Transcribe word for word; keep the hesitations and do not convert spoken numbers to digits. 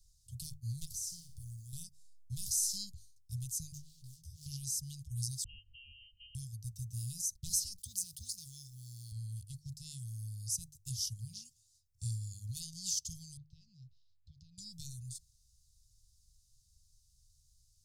En tout cas, merci Paloma, merci à Médecins du projet Jasmine pour les actions des T D S. Merci à toutes et à tous d'avoir euh, écouté euh, cet échange. Euh, Maëlie, je te rends l'antenne. Quant à nous, bah, on se